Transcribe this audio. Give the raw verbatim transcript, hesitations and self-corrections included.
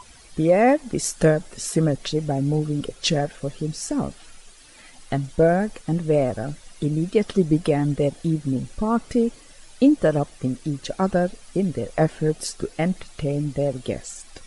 Pierre disturbed the symmetry by moving a chair for himself, and Berg and Vera immediately began their evening party, interrupting each other in their efforts to entertain their guest.